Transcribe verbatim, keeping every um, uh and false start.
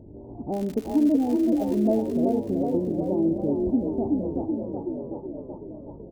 Um, the combination of the motor is being designed to